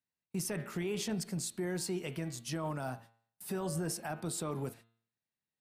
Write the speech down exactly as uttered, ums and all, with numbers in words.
He said creation's conspiracy against Jonah fills this episode with